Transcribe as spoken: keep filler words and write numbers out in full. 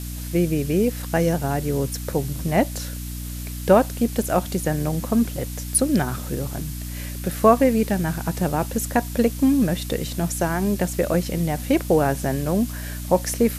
w w w punkt freie radios punkt net. Dort gibt es auch die Sendung komplett zum Nachhören. Bevor wir wieder nach Atahualpa blicken, möchte ich noch sagen, dass wir euch in der Februarsendung Roxley